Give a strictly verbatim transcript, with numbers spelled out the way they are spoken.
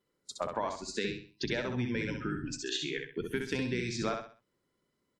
across the state. Together, we've made improvements this year. With fifteen days left